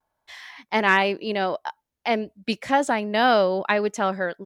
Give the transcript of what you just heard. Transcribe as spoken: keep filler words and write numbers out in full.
And I, you know, and because I know, I would tell her,